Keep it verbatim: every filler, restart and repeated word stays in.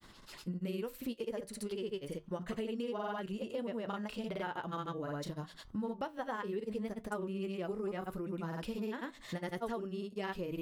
Nairobi ĩtatũtũrĩte mwaka-inĩ wa ngiri ĩmwe magana kenda ma mũgwanja. Mombasa yũĩkaine ta taũni ĩrĩa ngũrũ ya bũrũri wa Kenya na taũni ya kerĩ